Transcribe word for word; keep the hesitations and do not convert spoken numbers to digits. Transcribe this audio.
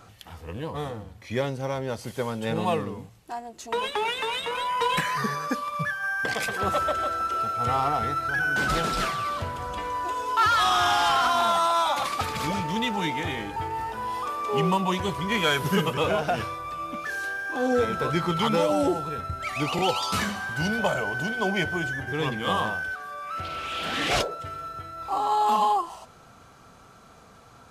아, 그럼요. 네. 귀한 사람이 왔을 때만 내놓는. 정말로. 나는 중국. 자, 편안하게. 아! 눈, 눈이 보이게. 입만 보니까 굉장히 얇아요. 자, 일단 넣고 눈 넣고. 그래. 넣고. 눈 봐요. 눈이 너무 예뻐요, 지금. 그러니까.